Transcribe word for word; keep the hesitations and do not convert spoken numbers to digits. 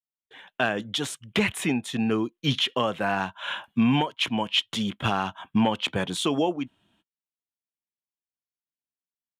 uh, just getting to know each other much, much deeper, much better. So what we